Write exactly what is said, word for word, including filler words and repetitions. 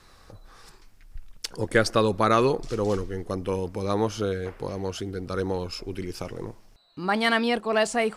o que ha estado parado, pero bueno, que en cuanto podamos, eh, podamos intentaremos utilizarle, ¿no? Mañana miércoles hay